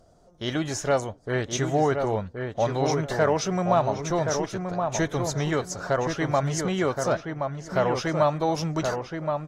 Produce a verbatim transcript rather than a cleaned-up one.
И люди сразу, э, чего это он? Э, он должен быть хорошим имамом. Чё он шутит? Чё это он смеется? Хороший имам не смеется. Хороший имам должен быть...